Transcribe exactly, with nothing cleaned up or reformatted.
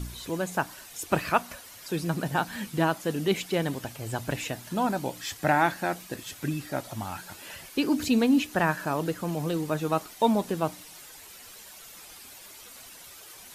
slovesa sprchat, což znamená dát se do deště nebo také zapršet. No nebo špráchat, tedy šplíchat a máchat. I u příjmení špráchal bychom mohli uvažovat o motivaci